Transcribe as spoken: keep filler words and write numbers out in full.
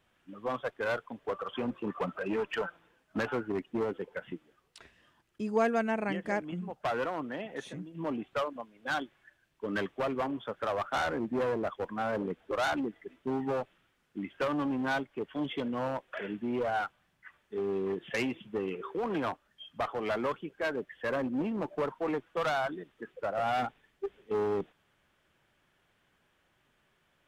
nos vamos a quedar con cuatrocientas cincuenta y ocho mesas directivas de casilla. Igual van a arrancar. Y es el mismo padrón, ¿eh? Es sí. el mismo listado nominal con el cual vamos a trabajar el día de la jornada electoral, el que tuvo el listado nominal que funcionó el día eh, seis de junio, bajo la lógica de que será el mismo cuerpo electoral el que estará eh,